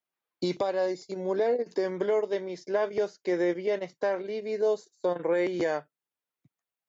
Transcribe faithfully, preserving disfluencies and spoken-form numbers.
y para disimular el temblor de mis labios que debían estar lívidos, sonreía.